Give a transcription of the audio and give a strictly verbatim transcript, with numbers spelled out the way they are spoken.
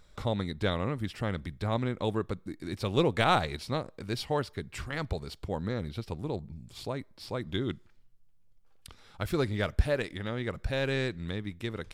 calming it down. I don't know if he's trying to be dominant over it, but it's a little guy. It's not, this horse could trample this poor man. He's just a little slight, slight dude. I feel like you got to pet it, you know, you got to pet it and maybe give it a